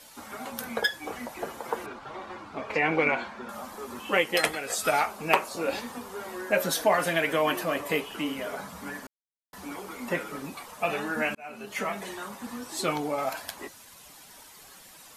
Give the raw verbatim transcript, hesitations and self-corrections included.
Okay, I'm gonna, right there I'm gonna stop, and that's uh, that's as far as I'm gonna go until I take the uh, take the other rear end out of the truck. So uh,